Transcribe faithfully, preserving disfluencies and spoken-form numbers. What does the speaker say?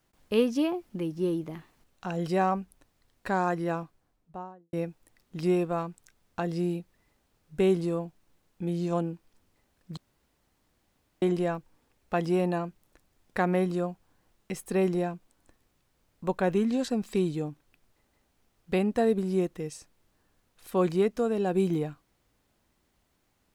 Elle de Lleida. Allá, calla, valle, lleva, allí, bello, millón. Ella, ballena, camello, estrella. Bocadillo sencillo. Venta de billetes. Folleto de la villa.